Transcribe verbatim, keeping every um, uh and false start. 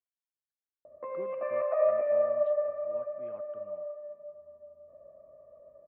Good book informs of what we ought to know.